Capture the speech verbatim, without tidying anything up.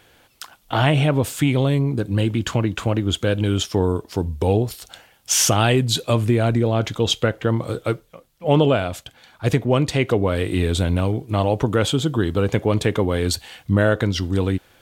I have a feeling that maybe twenty twenty was bad news for, for both sides of the ideological spectrum. Uh, uh, on the left, I think one takeaway is, I know not all progressives agree, but I think one takeaway is Americans really